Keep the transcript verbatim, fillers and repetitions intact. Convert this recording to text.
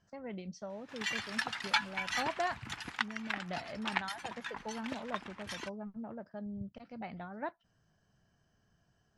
Xét về điểm số thì tôi cũng thực dụng là tốt đó. Nhưng mà để mà nói là cái sự cố gắng nỗ lực thì tôi phải cố gắng nỗ lực hơn các cái bạn đó rất